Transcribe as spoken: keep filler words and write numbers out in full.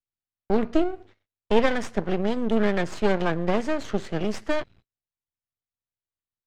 Últim era l'establiment d'una nació irlandesa socialista